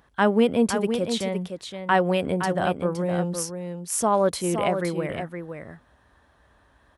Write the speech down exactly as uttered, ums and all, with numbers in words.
I went into, I the, went kitchen. into the kitchen. I went into I the went upper into rooms. The upper rooms. Solitude, Solitude everywhere. everywhere.